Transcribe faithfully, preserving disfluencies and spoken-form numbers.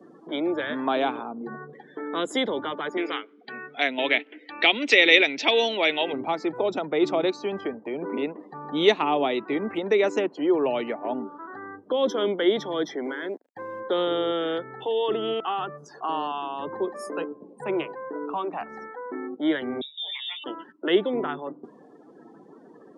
演者？唔係啊，下面。啊，司徒夾帶先生。誒、呃，我嘅。感謝李寧抽空為我們拍攝歌唱比賽的宣傳短片，以下為短片的一些主要內容。歌唱比賽全名 The Poly Art Acoustic Singing Contest 二零二零理工大學。